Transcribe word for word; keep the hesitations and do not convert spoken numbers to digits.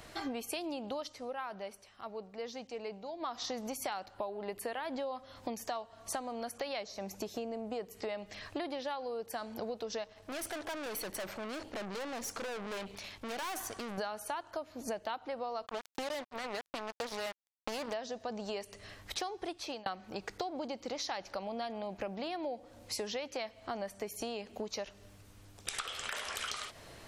Весенний дождь в радость, а вот для жителей дома шестьдесят по улице Радио он стал самым настоящим стихийным бедствием. Люди жалуются, вот уже несколько месяцев у них проблемы с кровлей. Не раз из-за осадков затапливало квартиры на верхнем этаже и даже подъезд. В чем причина и кто будет решать коммунальную проблему, в сюжете Анастасии Кучер.